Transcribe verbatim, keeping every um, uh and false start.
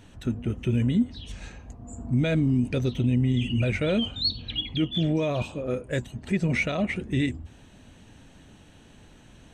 d'autonomie, même perte d'autonomie majeure, de pouvoir être prise en charge et